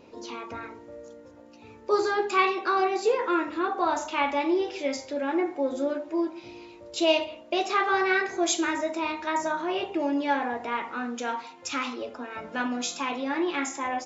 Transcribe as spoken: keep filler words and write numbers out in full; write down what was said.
می‌کردند. بزرگترین آرزوی آنها باز کردن یک رستوران بزرگ بود که بتوانند خوشمزه‌ترین غذاهای دنیا را در آنجا تهیه کنند و مشتریانی از سراسر